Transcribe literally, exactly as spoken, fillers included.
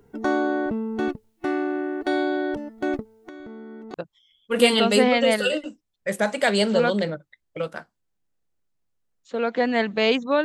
Porque en Entonces, el béisbol en de el, estoy estática bien de solo dónde que, no explota. solo que en el béisbol